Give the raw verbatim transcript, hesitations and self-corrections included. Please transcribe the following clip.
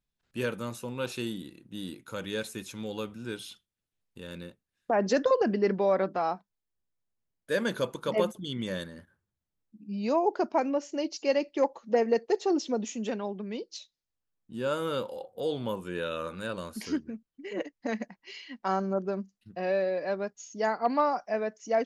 Bir yerden sonra şey bir kariyer seçimi olabilir. Yani Bence de olabilir bu arada. deme, kapı Dev- kapatmayayım yani. Yo, kapanmasına hiç gerek yok. Devlette çalışma düşüncen oldu mu hiç? Ya o- olmadı ya, ne yalan söyleyeyim. Anladım. Ee, evet ya, ama evet ya,